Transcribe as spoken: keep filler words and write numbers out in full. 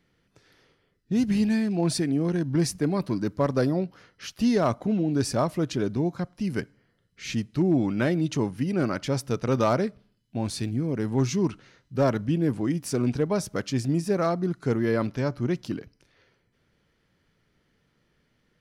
Ei bine, monseniore, blestematul de Pardaion știe acum unde se află cele două captive. Și tu n-ai nicio vină în această trădare? Monseniore, vă jur, dar binevoiți să-l întrebați pe acest mizerabil căruia i-am tăiat urechile.